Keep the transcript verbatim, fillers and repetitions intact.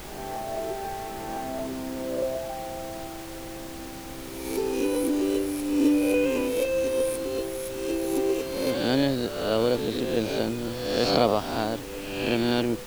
Ahora que estoy pensando es trabajar,